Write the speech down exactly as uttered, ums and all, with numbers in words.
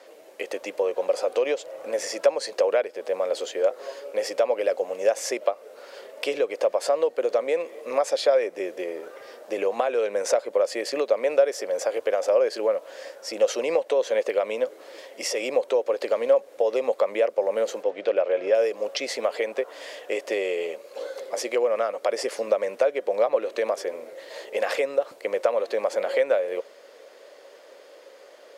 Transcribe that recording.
este tipo de conversatorios. Necesitamos instaurar este tema en la sociedad, necesitamos que la comunidad sepa qué es lo que está pasando, pero también, más allá de, de, de, de lo malo del mensaje, por así decirlo, también dar ese mensaje esperanzador de decir, bueno, si nos unimos todos en este camino y seguimos todos por este camino, podemos cambiar por lo menos un poquito la realidad de muchísima gente. Este, así que bueno, nada, nos parece fundamental que pongamos los temas en, en agenda, que metamos los temas en agenda.